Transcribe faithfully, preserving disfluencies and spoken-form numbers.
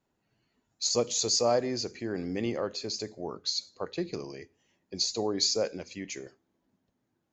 Such societies appear in many artistic works, particularly in stories set in the future.